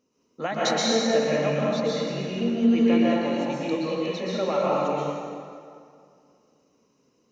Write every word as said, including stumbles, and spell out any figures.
Lanchester terminó por sentir un irritante conflicto entre sus trabajos.